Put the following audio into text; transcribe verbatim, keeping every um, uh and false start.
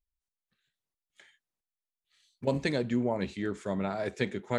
One thing I do want to hear from, and I think a